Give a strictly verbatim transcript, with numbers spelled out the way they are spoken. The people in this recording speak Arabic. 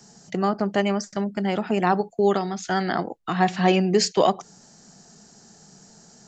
اهتماماتهم تانية، مثلا ممكن هيروحوا يلعبوا كورة مثلا، أو هف- هينبسطوا أكتر.